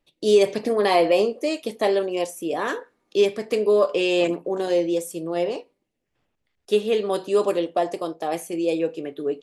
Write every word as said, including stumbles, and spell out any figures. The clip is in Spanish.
Y después tengo una de veinte que está en la universidad. Y después tengo eh, uno de diecinueve que es el motivo por el cual te contaba ese día yo que me tuve